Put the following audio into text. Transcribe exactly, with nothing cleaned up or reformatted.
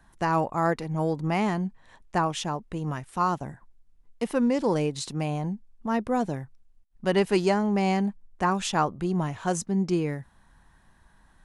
Thou art an old man, thou shalt be my father. If a middle-aged man, my brother. But if a young man, thou shalt be my husband dear.